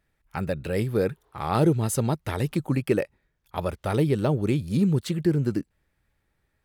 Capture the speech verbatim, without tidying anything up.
அந்த டிரைவர் ஆறு மாசமா தலைக்கு குளிக்கல, அவர் தலையெல்லாம் ஒரே ஈ மொச்சிக்கிட்டு இருந்தது.